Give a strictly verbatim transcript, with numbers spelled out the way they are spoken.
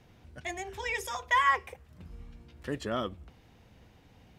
And then pull yourself back. Great job.